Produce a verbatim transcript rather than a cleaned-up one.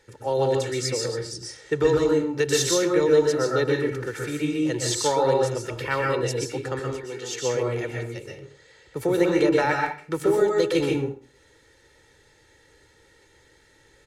all of its resources. The building, the destroyed buildings are littered with graffiti and scrawlings of the Count and his people coming through and destroying everything. Before they can get back, before they can